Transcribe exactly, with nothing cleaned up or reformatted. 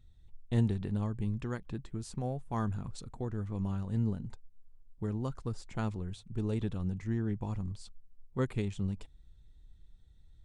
ended in our being directed to a small farmhouse a quarter of a mile inland, where luckless travellers belated on the dreary bottoms were occasionally